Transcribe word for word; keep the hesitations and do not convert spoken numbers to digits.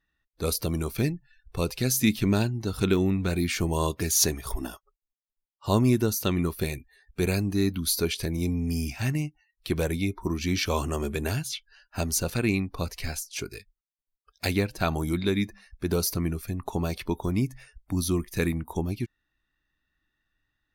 داستامینوفن پادکستی که من داخل اون برای شما قصه میخونم. حامی داستامینوفن برند دوست داشتنی میهنه که برای پروژه شاهنامه به نثر همسفر این پادکست شده. اگر تمایل دارید به داستامینوفن کمک بکنید، بزرگترین کمک